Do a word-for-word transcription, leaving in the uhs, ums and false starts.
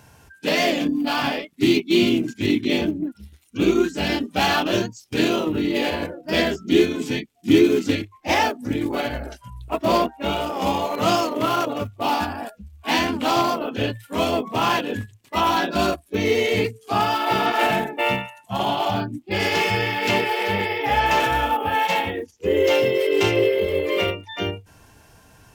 Day and night, begins, begin. Blues and ballads fill the air. There's music, music everywhere. A polka or a lullaby, and all of it provided by the Big Five on K L A C.